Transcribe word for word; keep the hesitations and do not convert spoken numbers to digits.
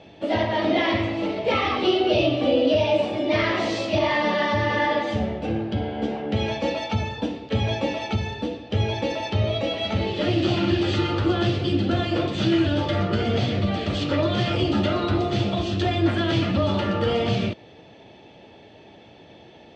Taki piękny jest nasz świat. Daj dobry przykład i dbaj o przyrodę. W szkole i w domu oszczędzaj wodę.